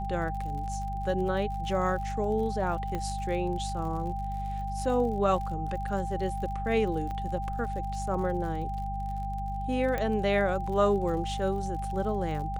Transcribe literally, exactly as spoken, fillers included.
darkens, the nightjar trolls out his strange song, so welcome because it is the prelude to the perfect summer night. Here and there a glowworm shows its little lamp,